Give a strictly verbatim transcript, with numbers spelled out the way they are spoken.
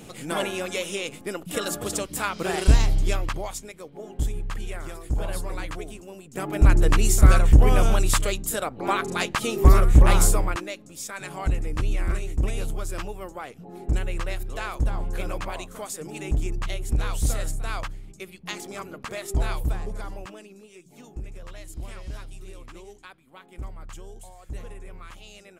No. Money on your head, then them killers push your top back. Young boss nigga, woo to you peons. Better run like Ricky when we dumping out the Nissan. Better bring the money straight to the block like King Von. Ice on my neck be shining harder than neon. Niggas wasn't moving right, now they left out. Ain't nobody crossing me, they getting X'd out, chest out. If you ask me, I'm the best out. Who got more money, me or you? Nigga, let's count. Cocky little dude, I be rocking all my jewels. Put it in my hand and